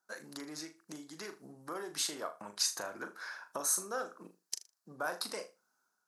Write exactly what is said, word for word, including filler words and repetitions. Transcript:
gelecekle ilgili böyle bir şey yapmak isterdim. Aslında belki de